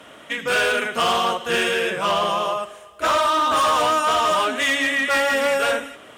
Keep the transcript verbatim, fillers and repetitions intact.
Libertatea, canta liber,